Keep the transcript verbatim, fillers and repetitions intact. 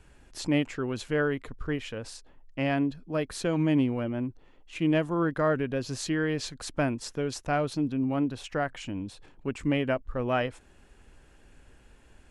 Its nature was very capricious, and, like so many women, she never regarded as a serious expense those thousand and one distractions which made up her life.